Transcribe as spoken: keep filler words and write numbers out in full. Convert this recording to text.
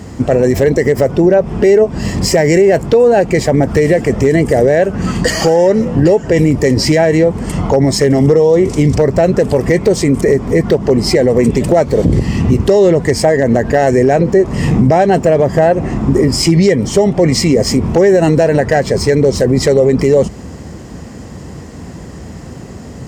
para la diferente jefatura, pero se agrega toda aquella materia que tiene que ver con lo penitenciario, como se nombró hoy, importante porque estos, estos policías, los veinticuatro, y todos los que salgan de acá adelante, van a trabajar, si bien son policías, y pueden andar en la calle haciendo servicio doscientos veintidós,